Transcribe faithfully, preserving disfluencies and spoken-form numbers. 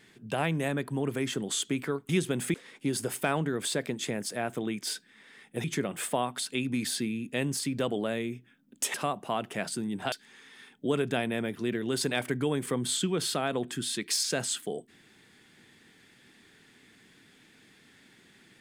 dynamic motivational speaker. He has been fe- he is the founder of Second Chance Athletes and featured on Fox, A B C, N C double A, top podcasts in the United States. What a dynamic leader. Listen, after going from suicidal to successful,